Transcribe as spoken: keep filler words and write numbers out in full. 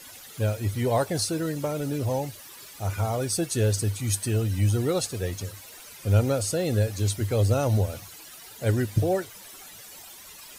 Now, if you are considering buying a new home, I highly suggest that you still use a real estate agent. And I'm not saying that just because I'm one. A report